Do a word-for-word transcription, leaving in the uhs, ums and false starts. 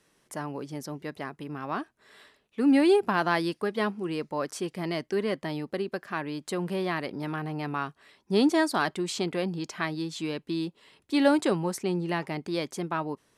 Zang wo yin song pyo pya pi ma ba. Lu myo yi ba da yi kwet pya mu de po che kan ne twe de tan yu pari pakha ri jong khe ya de Myanmar naingan ma ngin chan swa atu shin twe ni thai yi yue pi pi long chou Muslim ညီလာခံတရက်ကျင်းပဖို့